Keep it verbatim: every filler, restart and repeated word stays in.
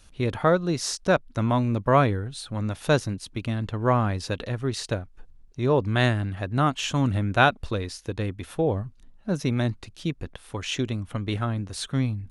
He had hardly stepped among the briars when the pheasants began to rise at every step. The old man had not shown him that place the day before, as he meant to keep it for shooting from behind the screen.